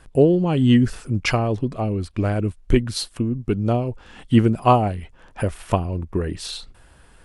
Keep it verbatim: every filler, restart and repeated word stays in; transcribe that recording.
All my youth and childhood I was glad of pig's food, but now even I have found grace.